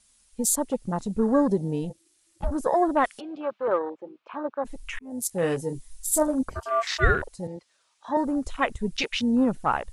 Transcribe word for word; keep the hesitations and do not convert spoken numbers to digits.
His subject matter bewildered me. It was all about India bills and telegraphic transfers and selling cooking short and holding tight to Egyptian Unified.